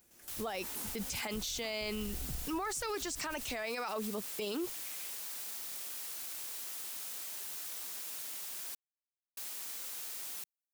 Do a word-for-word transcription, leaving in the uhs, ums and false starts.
like the tension, more so with just kind of caring about what people think.